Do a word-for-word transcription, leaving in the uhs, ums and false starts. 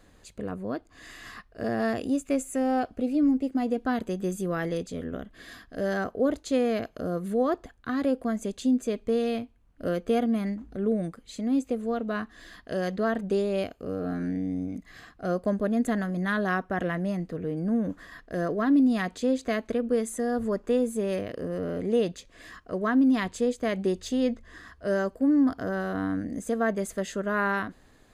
și pe la vot, este să privim un pic mai departe de ziua alegerilor. Orice vot are consecințe pe termen lung și nu este vorba doar de um, componența nominală a Parlamentului, nu. Oamenii aceștia trebuie să voteze uh, legi. Oamenii aceștia decid uh, cum uh, se va desfășura